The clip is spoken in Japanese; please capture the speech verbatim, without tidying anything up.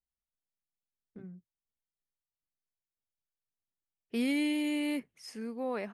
うん。ええー、すごい。